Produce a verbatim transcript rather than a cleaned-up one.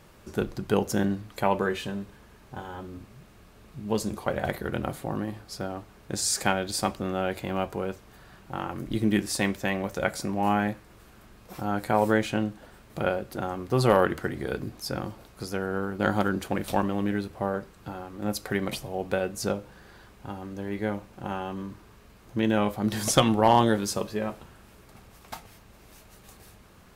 The, the built-in calibration um, wasn't quite accurate enough for me. So this is kind of just something that I came up with. Um, you can do the same thing with the X and Y uh, calibration, but um, those are already pretty good. So because they're they're one hundred twenty-four millimeters apart, um, and that's pretty much the whole bed. So um, there you go. Um, let me know if I'm doing something wrong or if this helps you out.